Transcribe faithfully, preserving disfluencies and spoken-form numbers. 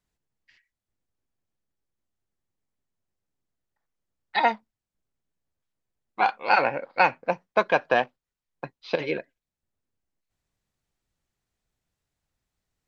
Eh, va, vabbè, va, va, tocca a te. Scegli.